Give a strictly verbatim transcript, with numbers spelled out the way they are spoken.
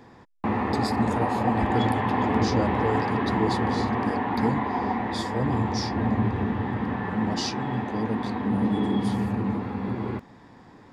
Тест микрофона Корнет джи про элит восемьдесят пять тэ с фоновым шумом. Машина, город, Новый Год.